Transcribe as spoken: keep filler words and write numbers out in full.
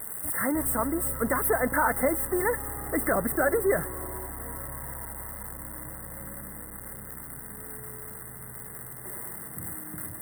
Keine Zombies? Und dafür ein paar Arcade-Spiele? Ich glaube, ich bleibe hier.